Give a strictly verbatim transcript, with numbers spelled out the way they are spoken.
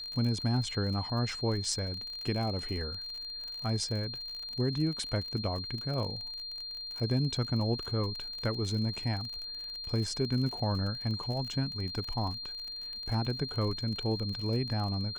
when his master in a harsh voice said, "Get out of here," I said, "Where do you expect the dog to go?" I then took an old coat that was in the camp, placed it in the corner, and called gently to Pont, patted the coat and told him to lay down on the